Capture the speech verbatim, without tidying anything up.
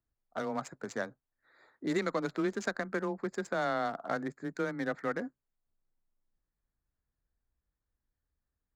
algo más especial. Y dime, cuando estuviste acá en Perú, ¿fuiste a al distrito de Miraflores?